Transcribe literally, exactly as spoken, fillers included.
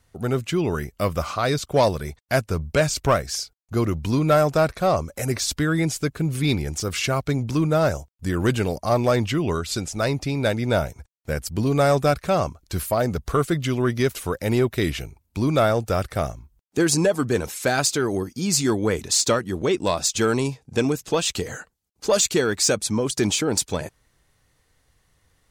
of jewelry of the highest quality at the best price. Go to Blue Nile dot com and experience the convenience of shopping Blue Nile, the original online jeweler since nineteen ninety-nine. That's Blue Nile dot com to find the perfect jewelry gift for any occasion. Blue Nile dot com. There's never been a faster or easier way to start your weight loss journey than with PlushCare. PlushCare accepts most insurance plans.